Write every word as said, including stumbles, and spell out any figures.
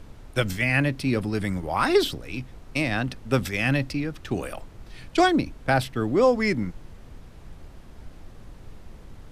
the vanity of living wisely and the vanity of toil. Join me, Pastor Will Weedon,